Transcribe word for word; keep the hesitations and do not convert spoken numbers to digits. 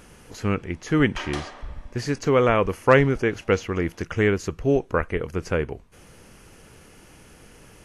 approximately two inches. This is to allow the frame of the Express Relief to clear the support bracket of the table.